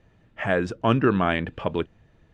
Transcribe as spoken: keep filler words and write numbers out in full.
has undermined public